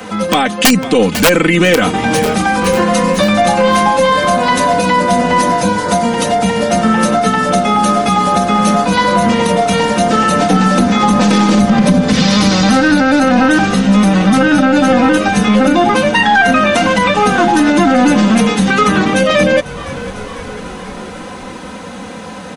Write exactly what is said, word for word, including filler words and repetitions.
Paquito de Rivera.